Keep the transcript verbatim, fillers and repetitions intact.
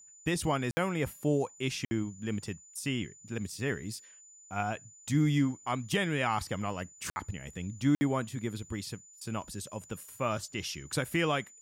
this one is only a four-issue limited series. Limited series. Uh, do you? I'm genuinely asking. I'm not like trapping you or anything. Do you want to give us a brief synopsis of the first issue? Because I feel like